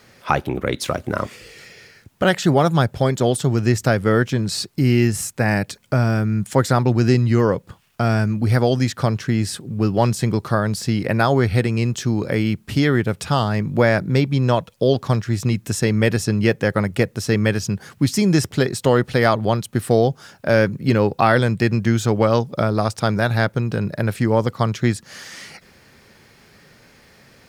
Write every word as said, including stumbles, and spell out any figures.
hiking rates right now. But actually, one of my points also with this divergence is that, um, for example, within Europe, um, we have all these countries with one single currency, and now we're heading into a period of time where maybe not all countries need the same medicine, yet they're going to get the same medicine. We've seen this play, story play out once before. Uh, you know, Ireland didn't do so well uh, last time that happened, and, and a few other countries.